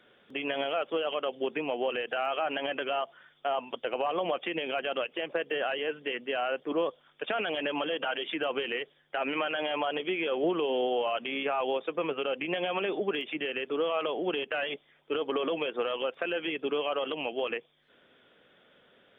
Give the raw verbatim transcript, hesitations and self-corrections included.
ဒီနိုင်ငံကအစိုးရကတော့ပိုသိမှာပေါ့လေဒါကနိုင်ငံတကာတကဘာလုံးမှာဖြစ်နေတာကြတော့အကျန်းဖက်တဲ့ I S တွေသူတို့တခြားနိုင်ငံတွေမှာလည်းဒါတွေရှိတော့ပဲလေဒါမြန်မာနိုင်ငံမှာနေပြီးအခုလိုဒီဟာကိုစပယ်မဆိုတော့ဒီနိုင်ငံမှာလည်းဥပဒေရှိတယ်လေသူတို့ကတော့ဥပဒေတိုင်းသူတို့ဘယ်လိုလုပ်မယ်ဆိုတော့ဆက်လက်ပြီးသူတို့ကတော့လုပ်မှာပေါ့လေ